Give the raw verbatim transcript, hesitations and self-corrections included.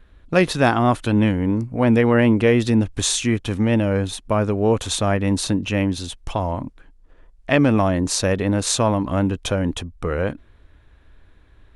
Later that afternoon, when they were engaged in the pursuit of minnows by the waterside in Saint James's Park, Emmeline said in a solemn undertone to Bert,